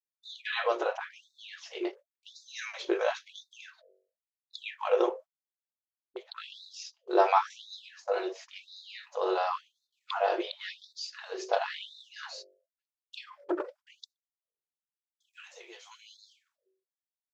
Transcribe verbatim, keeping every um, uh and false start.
Yo me contraté en el cine. Mis primeras películas. Me acuerdo. La magia, estar en el cine, toda la maravilla de estar ahí. Yo, me parece que es un